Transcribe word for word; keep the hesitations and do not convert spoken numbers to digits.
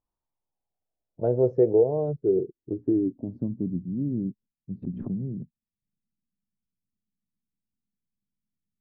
Mas você gosta? Você consome todo dia esse tipo de comida?